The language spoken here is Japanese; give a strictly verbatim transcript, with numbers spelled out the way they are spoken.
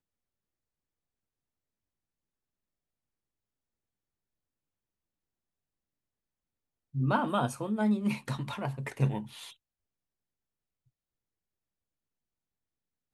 まあまあ、そんなにね、頑張らなくても